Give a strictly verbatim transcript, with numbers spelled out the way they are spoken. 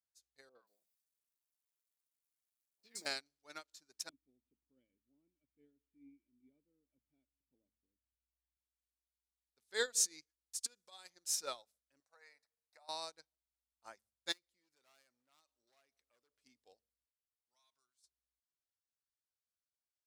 this parable. Two men went up to the temple to pray, one a Pharisee and the other a tax collector. The Pharisee stood by himself and prayed, God, I thank you that I am not like other people, robbers,